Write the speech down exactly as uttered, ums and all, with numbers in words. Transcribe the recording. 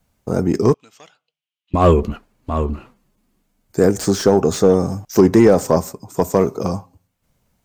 Og er vi åbne for det? Meget åbne, meget åbne. Det er altid sjovt at så få idéer fra, fra folk og